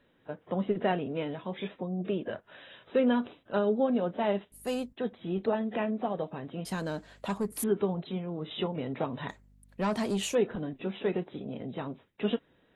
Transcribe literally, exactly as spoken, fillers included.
东西在里面，然后是封闭的。所以呢呃，蜗牛在非就极端干燥的环境下呢，它会自动进入休眠状态，然后它一睡可能就睡个几年这样子，就是